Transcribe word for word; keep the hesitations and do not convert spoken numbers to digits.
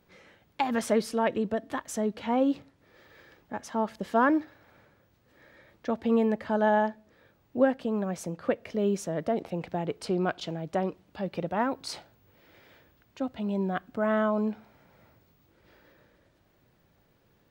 ever so slightly, but that's okay. That's half the fun. Dropping in the colour, working nice and quickly, so I don't think about it too much and I don't poke it about. Dropping in that brown.